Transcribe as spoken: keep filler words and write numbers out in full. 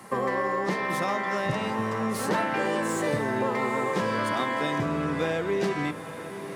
Something simple, something very neat.